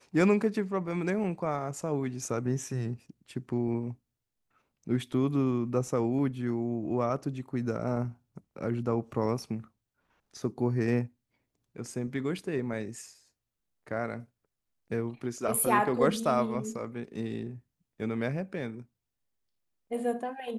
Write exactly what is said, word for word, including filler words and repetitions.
E eu nunca tive problema nenhum com a saúde, sabe? Em si, tipo, o estudo da saúde, o, o ato de cuidar, ajudar o próximo, socorrer, eu sempre gostei, mas, cara, eu precisava Esse fazer o que eu ato gostava, de. sabe? E eu não me arrependo. Exatamente.